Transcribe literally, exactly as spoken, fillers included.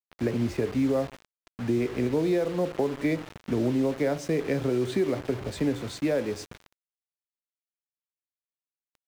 la iniciativa del gobierno, porque lo único que hace es reducir las prestaciones sociales